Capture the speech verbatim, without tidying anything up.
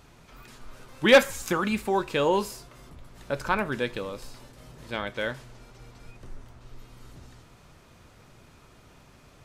We have thirty-four kills? That's kind of ridiculous. He's not right there.